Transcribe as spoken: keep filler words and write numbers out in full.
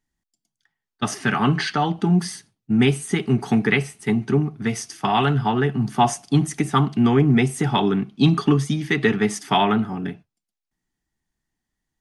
Das Veranstaltungs-, Messe- und Kongresszentrum Westfalenhalle umfasst insgesamt neun Messehallen inklusive der Westfalenhalle.